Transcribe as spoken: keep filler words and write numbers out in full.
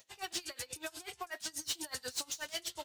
avril avec Muriel pour la phase finale de son challenge pour